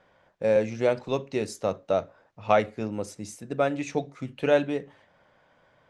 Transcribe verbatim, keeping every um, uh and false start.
Eee, Jürgen Klopp diye statta haykırılmasını istedi. Bence çok kültürel bir